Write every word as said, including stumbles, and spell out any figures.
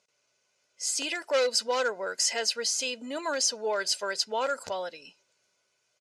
Cedar Grove's waterworks has received numerous awards for its water quality.